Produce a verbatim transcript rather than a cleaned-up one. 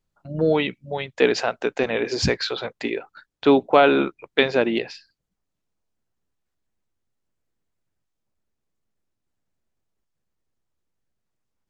Muy, muy interesante tener ese sexto sentido. ¿Tú cuál pensarías?